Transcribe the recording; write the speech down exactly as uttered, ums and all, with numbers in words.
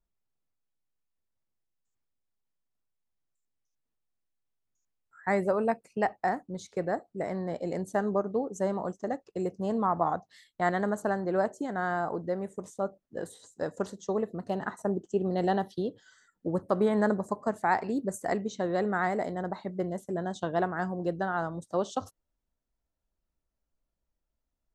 عايزه اقول لك لا، مش كده، لان الانسان برضو زي ما قلت لك الاتنين مع بعض. يعني انا مثلا دلوقتي انا قدامي فرصه فرصه شغل في مكان احسن بكتير من اللي انا فيه، والطبيعي ان انا بفكر في عقلي بس قلبي شغال معاه، لان انا بحب الناس اللي انا شغاله معاهم جدا على المستوى الشخصي.